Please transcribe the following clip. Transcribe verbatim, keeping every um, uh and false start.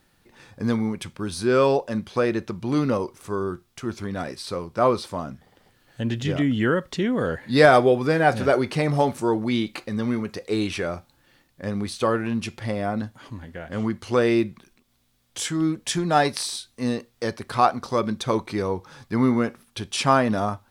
And then we went to Brazil and played at the Blue Note for two or three nights. So that was fun. And did you yeah. do Europe too, or? Yeah, well, then after yeah. that, we came home for a week, and then we went to Asia, and we started in Japan. Oh my gosh! And we played two two nights in, at the Cotton Club in Tokyo. Then we went to China